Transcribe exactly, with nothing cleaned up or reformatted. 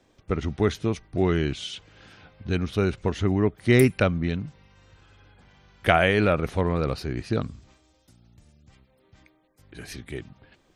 presupuestos, pues den ustedes por seguro que también cae la reforma de la sedición. Es decir, que